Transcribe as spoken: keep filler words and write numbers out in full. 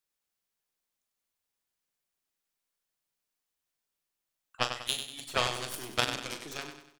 Ha, iyi, iyi çağırdın. Ben de bırakacağım.